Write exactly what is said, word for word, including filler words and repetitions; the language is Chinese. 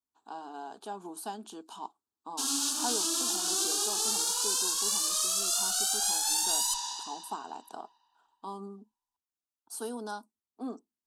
呃叫乳酸直跑，嗯，它有不同的节奏、不同的速度、不同的心率，它是不同的跑法来的，嗯，所以呢，嗯，